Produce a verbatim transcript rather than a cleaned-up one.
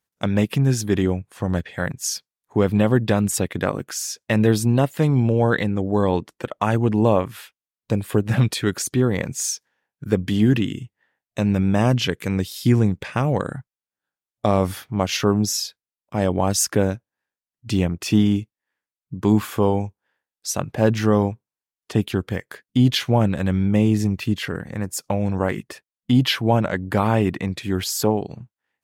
I'm making this video for my parents, who have never done psychedelics, and there's nothing more in the world that I would love than for them to experience the beauty and the magic and the healing power of mushrooms, ayahuasca, D M T, Bufo, San Pedro, take your pick. Each one an amazing teacher in its own right. Each one a guide into your soul.